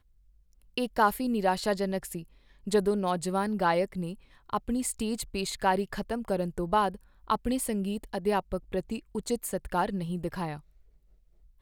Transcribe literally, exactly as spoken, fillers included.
ਇਹ ਕਾਫ਼ੀ ਨਿਰਾਸ਼ਾਜਨਕ ਸੀ ਜਦੋਂ ਨੌਜਵਾਨ ਗਾਇਕ ਨੇ ਆਪਣੀ ਸਟੇਜ ਪੇਸ਼ਕਾਰੀ ਖ਼ਤਮ ਕਰਨ ਤੋਂ ਬਾਅਦ ਆਪਣੇ ਸੰਗੀਤ ਅਧਿਆਪਕ ਪ੍ਰਤੀ ਉਚਿਤ ਸਤਿਕਾਰ ਨਹੀਂ ਦਿਖਾਇਆ।